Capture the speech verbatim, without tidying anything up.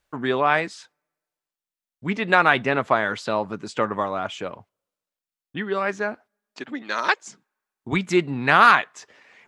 realize we did not identify ourselves at the start of our last show. You realize that? Did we not? We did not.